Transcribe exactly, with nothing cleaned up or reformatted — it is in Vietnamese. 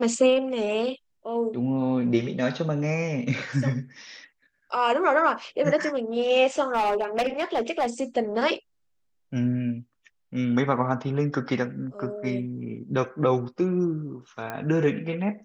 mà xem nè. Ồ, Đúng rồi, để Mỹ nói cho mà nghe. xong ờ đúng rồi đúng rồi, để mình nói cho mình nghe. Xong rồi gần đây nhất là chắc là si tình ấy. Ừ. Ừ, Mỹ và Hoàng Thị Linh cực kỳ đặc, cực kỳ Ừ. được đầu tư và đưa đến những cái nét